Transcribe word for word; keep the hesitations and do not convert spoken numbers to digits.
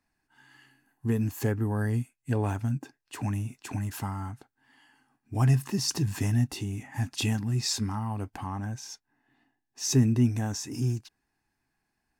written February eleventh, twenty twenty-five. What if this divinity hath gently smiled upon us, sending us each